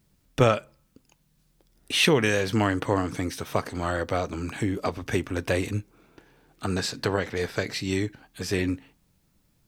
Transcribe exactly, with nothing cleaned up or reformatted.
But surely there's more important things to fucking worry about than who other people are dating, unless it directly affects you, as in